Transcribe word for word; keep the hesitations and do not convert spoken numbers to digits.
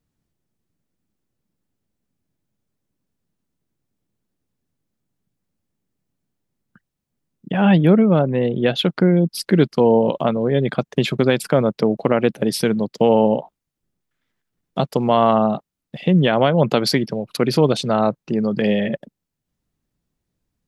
いやー、夜はね、夜食作ると、あの、親に勝手に食材使うなって怒られたりするのと、あとまあ、変に甘いもの食べ過ぎても太りそうだしなっていうので、